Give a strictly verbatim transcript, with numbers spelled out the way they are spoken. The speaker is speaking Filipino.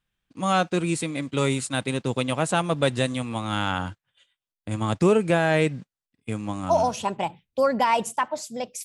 Mga tourism employees na tinutukoy niyo, kasama ba diyan yung mga yung mga tour guide, yung mga Oo, siyempre. Tour guides, tapos like